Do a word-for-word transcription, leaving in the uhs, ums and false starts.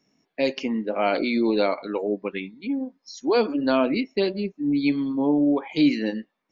Akken dɣa i yura lɣubur-nni, tettwabna deg tallit n yimewḥiden.